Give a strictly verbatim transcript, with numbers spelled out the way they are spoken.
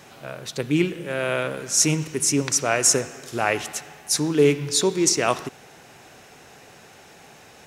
äh, stabil äh, sind bzw. leicht zulegen, so wie es ja auch die